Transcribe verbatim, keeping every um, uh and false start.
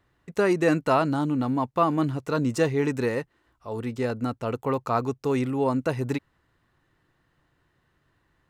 ಶೀತ ಇದೆ ಅಂತ ನಾನು ನಮ್ಮಪ್ಪ ಅಮ್ಮನ್ ಹತ್ರ ನಿಜ ಹೇಳಿದ್ರೆ ಅವ್ರಿಗೆ ಅದ್ನ ತಡ್ಕೊಳಕ್ಕಾಗತ್ತೋ ಇಲ್ವೋ ಅಂತ ಹೆದ್ರಿಕೆ.